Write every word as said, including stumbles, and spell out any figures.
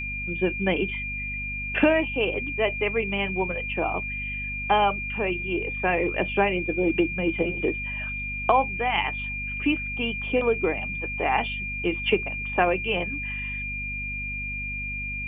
of meat per head, that's every man, woman and child, um, per year. So Australians are very big meat eaters. Of that, fifty kilograms of that is chicken. So again,